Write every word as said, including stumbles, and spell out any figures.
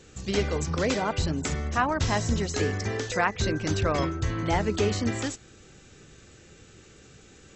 Vehicle's great options: power passenger seat, traction control, navigation system.